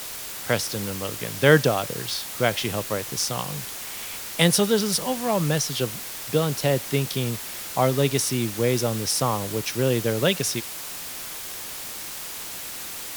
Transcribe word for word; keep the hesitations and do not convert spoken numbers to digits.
Preston and Logan, their daughters, who actually helped write the song. And so there's this overall message of Bill and Ted thinking our legacy weighs on the song, which really their legacy